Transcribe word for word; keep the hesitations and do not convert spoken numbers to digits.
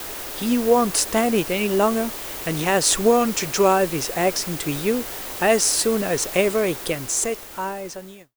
He won't stand it any longer, and he has sworn to drive his axe into you as soon as ever he can set eyes on you.